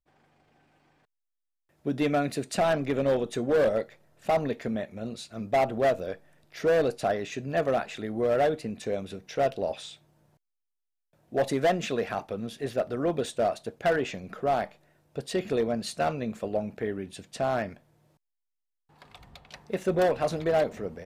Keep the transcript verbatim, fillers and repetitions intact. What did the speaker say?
With the amount of time given over to work, family commitments and bad weather, trailer tyres should never actually wear out in terms of tread loss. What eventually happens is that the rubber starts to perish and crack, particularly when standing for long periods of time. If the boat hasn't been out for a bit,